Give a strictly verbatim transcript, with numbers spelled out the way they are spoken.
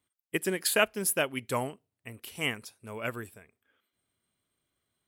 It's an acceptance that we don't and can't know everything.